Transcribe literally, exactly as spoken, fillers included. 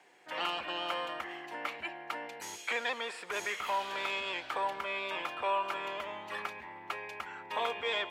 Miss baby, call me, call me, call me. Oh baby.